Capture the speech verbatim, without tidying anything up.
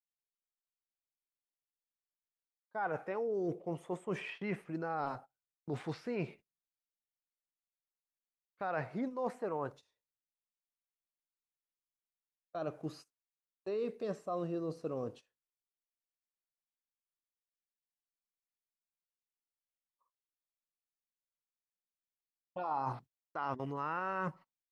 Cara, tem um, como se fosse um chifre na, no focinho. Cara, rinoceronte. Cara, custei pensar no rinoceronte. Tá, tá, vamos lá.